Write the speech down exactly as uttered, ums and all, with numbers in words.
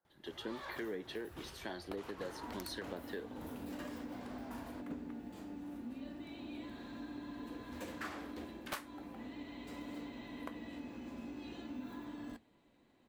The term curator is translated as conservateur.